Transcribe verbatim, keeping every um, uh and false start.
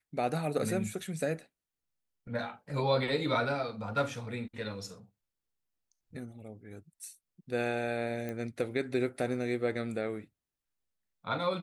بعدها على طول، اصل انا مش من فاكرش من ساعتها. لا هو جاي لي بعدها بعدها بشهرين كده مثلا. يا نهار ابيض. ده ده انت بجد جبت علينا غيبة جامدة اوي. انا قلت